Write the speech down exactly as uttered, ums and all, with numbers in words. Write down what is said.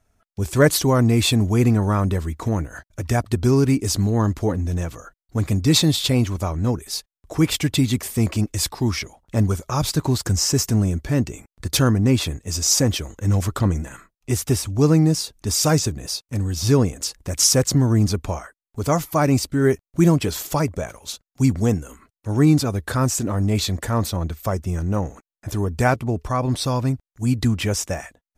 With threats to our nation waiting around every corner, adaptability is more important than ever. When conditions change without notice, quick strategic thinking is crucial. And with obstacles consistently impending, determination is essential in overcoming them. It's this willingness, decisiveness, and resilience that sets Marines apart. With our fighting spirit, we don't just fight battles, we win them. Marines are the constant our nation counts on to fight the unknown. And through adaptable problem solving, we do just that.